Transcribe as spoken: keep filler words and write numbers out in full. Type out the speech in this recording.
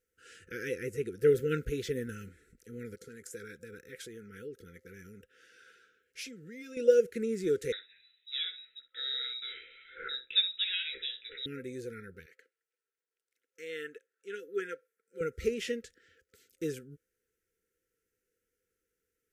I, I think of it. There was one patient in um in one of the clinics that I, that I, actually in my old clinic that I owned. She really loved kinesio tape. Wanted to use it on her back. And you know, when a when a patient is